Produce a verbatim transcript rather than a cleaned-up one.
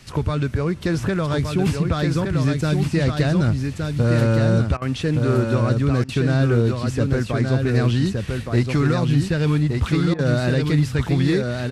Parce qu'on parle de perruques, quelle serait leur réaction si par exemple ils étaient invités à Cannes euh, par une chaîne de, de radio nationale de qui s'appelle par exemple Énergie et que lors d'une cérémonie de prix à laquelle ils seraient conviés,